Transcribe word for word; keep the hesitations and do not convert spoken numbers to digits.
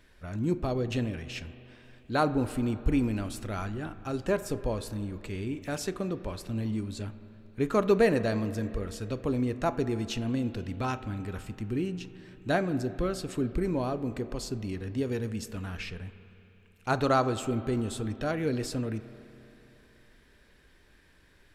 New Power Generation. L'album finì primo in Australia, al terzo posto in U K e al secondo posto negli U S A. Ricordo bene Diamonds and Pearls e dopo le mie tappe di avvicinamento di Batman Graffiti Bridge, Diamonds and Pearls fu il primo album che posso dire di avere visto nascere. Adoravo il suo impegno solitario e le sonorità